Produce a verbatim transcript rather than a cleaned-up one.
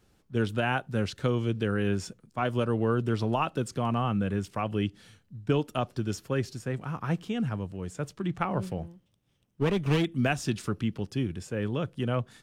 there's that, there's COVID, there is five-letter word. There's a lot that's gone on that has probably built up to this place to say, wow, I can have a voice. That's pretty powerful. Mm-hmm. What a great message for people, too, to say, look, you know,